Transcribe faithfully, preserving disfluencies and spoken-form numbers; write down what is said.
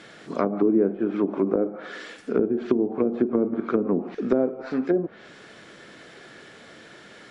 Am dorit acest lucru, dar restul populației probabil că nu. Dar suntem